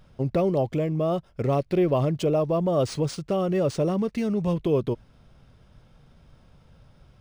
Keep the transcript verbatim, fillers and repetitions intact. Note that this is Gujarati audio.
ડાઉનટાઉન ઓકલેન્ડમાં રાત્રે વાહન ચલાવવામાં અસ્વસ્થતા અને અસલામતી અનુભવતો હતો.